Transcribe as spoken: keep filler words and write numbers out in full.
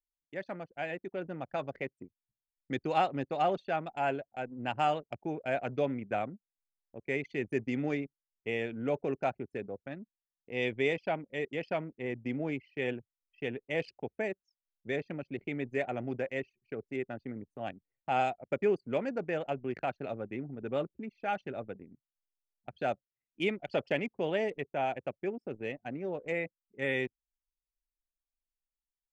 יש שם, הייתי קורא לזה מכה וחצי, מתואר, מתואר שם על נהר אדום מדם, אוקיי? שזה דימוי אה, לא כל כך יוצא דופן, אה, ויש שם, אה, יש שם אה, דימוי של, של אש קופץ, ויש שמשליכים את זה על עמוד האש שהוציא את האנשים ממצרים. הפפירוס לא מדבר על בריחה של עבדים, הוא מדבר על פלישה של עבדים. עכשיו, אם, עכשיו כשאני קורא את, ה, את הפפירוס הזה, אני רואה אה,